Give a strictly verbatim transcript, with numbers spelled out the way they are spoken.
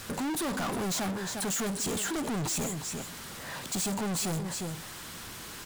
工作岗位上做出了杰出的贡献。这些贡献